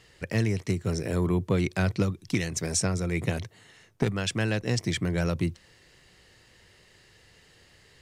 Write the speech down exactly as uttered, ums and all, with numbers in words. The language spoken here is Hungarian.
elérték az európai átlag kilencven százalékát. Több más mellett ezt is megállapít.